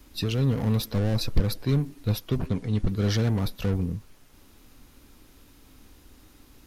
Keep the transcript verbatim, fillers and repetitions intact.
Тяжению он оставался простым, доступным и неподражаемо остроумным.